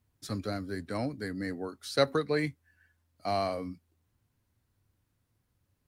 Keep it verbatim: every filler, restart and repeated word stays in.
Sometimes they don't. They may work separately. Um,